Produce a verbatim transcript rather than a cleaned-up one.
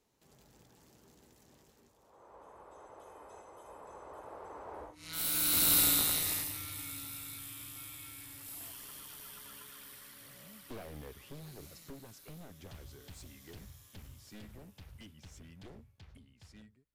La energía de las pilas Energizer sigue, y sigue, y sigue, y sigue.